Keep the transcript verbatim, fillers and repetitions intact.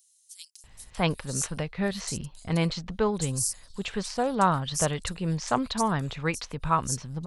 thanked them for their courtesy, and entered the building, which was so large that it took him some time to reach the apartments of the